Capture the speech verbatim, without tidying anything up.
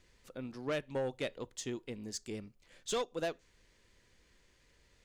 and Redmore get up to in this game. So, without